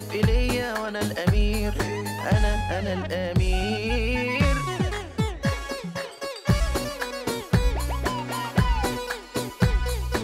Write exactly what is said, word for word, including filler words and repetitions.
إليا وأنا الأمير، أنا أنا الأمير.